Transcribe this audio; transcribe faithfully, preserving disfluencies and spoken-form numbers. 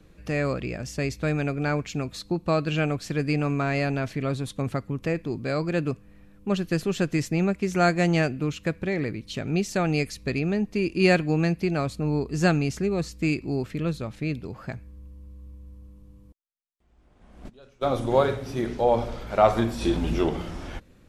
Teorija sa istoimenog naučnog skupa održanog sredinom maja na Filozofskom fakultetu u Beogradu možete slušati snimak izlaganja Duška Prelevića, misaoni eksperimenti i argumenti na osnovu zamislivosti u filozofiji duha. Ja ću danas govoriti o razlici između